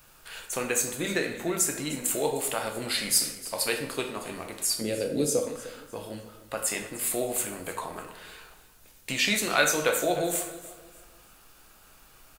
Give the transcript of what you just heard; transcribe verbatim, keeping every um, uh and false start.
sondern das sind wilde Impulse, die im Vorhof da herumschießen. Aus welchen Gründen auch immer. Gibt es mehrere Ursachen, warum Patienten Vorhofflimmern bekommen. Die schießen also, der Vorhof